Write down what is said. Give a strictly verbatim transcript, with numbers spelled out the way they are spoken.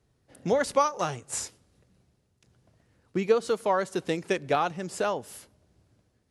More spotlights. We go so far as to think that God himself